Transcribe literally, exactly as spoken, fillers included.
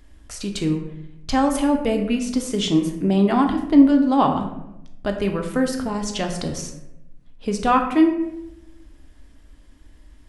sixty-two tells how Begbie's decisions may not have been good law, but they were first-class justice. His doctrine